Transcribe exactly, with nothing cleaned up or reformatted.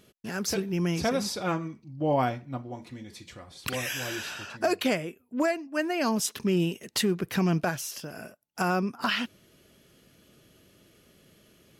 Absolutely amazing. Tell us um, why Number One Community Trust. Why, why are you supporting them? Okay, when when they asked me to become ambassador, um, I had